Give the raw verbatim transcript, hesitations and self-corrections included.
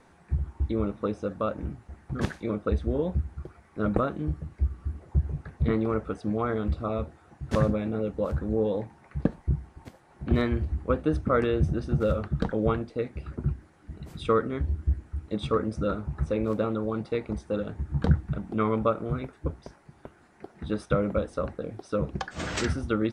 you want to place a button. No, you want to place wool, then a button, and you want to put some wire on top, followed by another block of wool. And then what this part is, this is a, a one tick shortener. It shortens the signal down to one tick instead of a normal button length. Whoops. It just started by itself there. So this is the reason